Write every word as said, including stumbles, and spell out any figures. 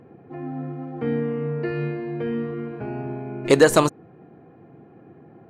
එදා සම